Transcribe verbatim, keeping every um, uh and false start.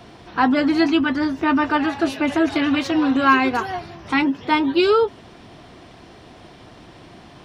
आप जल्दी जल्दी बता सब्सक्राइब कर दो, उसका स्पेशल सेलिब्रेशन वीडियो आएगा। Thank thank you.